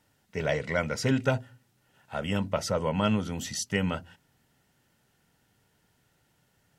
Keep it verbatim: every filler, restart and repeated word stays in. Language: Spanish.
de la Irlanda celta, habían pasado a manos de un sistema